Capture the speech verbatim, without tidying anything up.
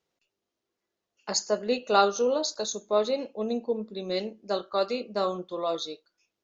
Establir clàusules que suposin un incompliment del codi deontològic.